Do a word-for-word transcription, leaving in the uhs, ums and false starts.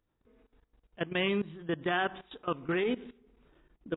It means the depths of grief, the